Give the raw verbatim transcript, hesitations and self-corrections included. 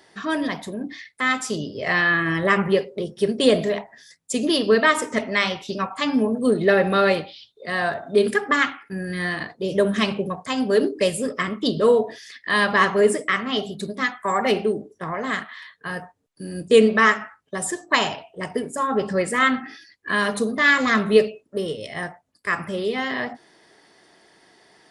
hơn là chúng ta chỉ à, làm việc để kiếm tiền thôi ạ. Chính vì với ba sự thật này thì Ngọc Thanh muốn gửi lời mời à, đến các bạn à, để đồng hành cùng Ngọc Thanh với một cái dự án tỷ đô. À, và với dự án này thì chúng ta có đầy đủ, đó là à, tiền bạc, là sức khỏe, là tự do về thời gian. À, chúng ta làm việc để à, cảm thấy à,